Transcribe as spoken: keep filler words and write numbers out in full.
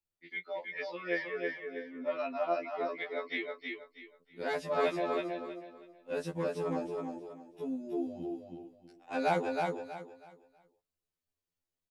Típico, eso de, de nada, nada, y quedo negativo. Gracias, gracias, gracias por tu, tu halago, halago.